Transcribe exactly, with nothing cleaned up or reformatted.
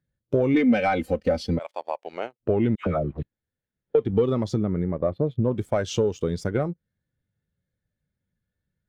Πολύ μεγάλη φωτιά σήμερα αυτά θα πούμε. Πολύ μεγάλη. Ότι μπορείτε να μας στείλετε τα μηνύματά σας. Notify Show στο Instagram.